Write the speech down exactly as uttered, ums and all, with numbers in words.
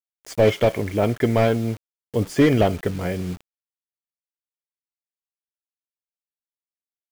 zwei Stadt- und Landgemeinden und zehn Landgemeinden.